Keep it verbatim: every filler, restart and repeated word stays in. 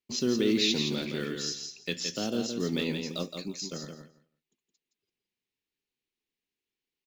conservation measures, its status remains of concern.